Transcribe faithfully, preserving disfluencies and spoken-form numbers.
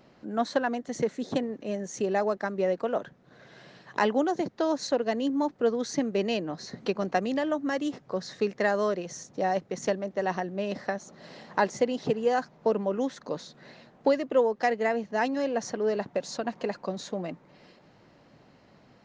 no solamente se fijen en si el agua cambia de color. Algunos de estos organismos producen venenos que contaminan los mariscos filtradores, ya especialmente las almejas, al ser ingeridas por moluscos. Puede provocar graves daños en la salud de las personas que las consumen.